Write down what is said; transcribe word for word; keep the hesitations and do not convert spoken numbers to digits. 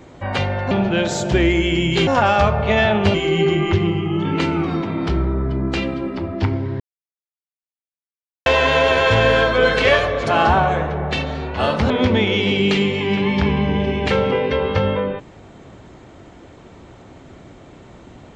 The space, how can we? Never get tired of me.